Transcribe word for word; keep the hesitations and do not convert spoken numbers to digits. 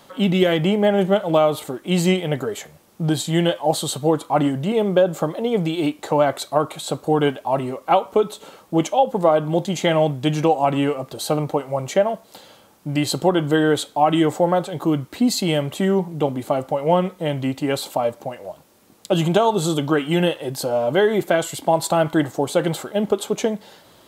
E D I D management allows for easy integration. This unit also supports audio de-embed from any of the eight coax ARC supported audio outputs, which all provide multi-channel digital audio up to seven point one channel. The supported various audio formats include P C M two, Dolby five point one, and D T S five point one. As you can tell, this is a great unit. It's a very fast response time, three to four seconds for input switching.